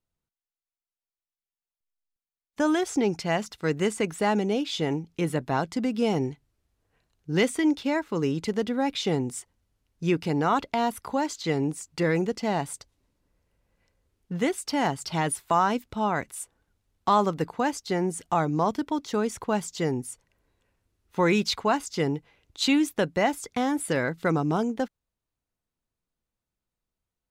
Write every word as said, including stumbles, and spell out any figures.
The listening test for this examination is about to begin. Listen carefully to the directions. You cannot ask questions during the test. This test has five parts. All of the questions are multiple-choice questions. For each question, choose the best answer from among the